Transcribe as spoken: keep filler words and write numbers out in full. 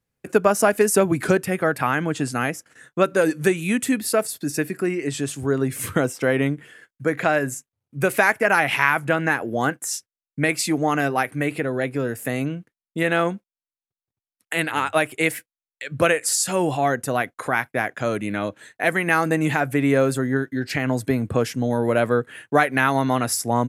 the bus life is, so we could take our time, which is nice. But the the YouTube stuff specifically is just really frustrating because the fact that I have done that once makes you want to like make it a regular thing, you know? And I like if but it's so hard to like crack that code, you know. Every now and then you have videos or your your channel's being pushed more or whatever. Right now I'm on a slump.